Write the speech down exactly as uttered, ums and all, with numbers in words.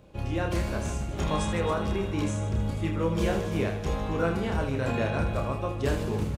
Diabetes, osteoartritis, fibromialgia, kurangnya aliran darah ke otot jantung,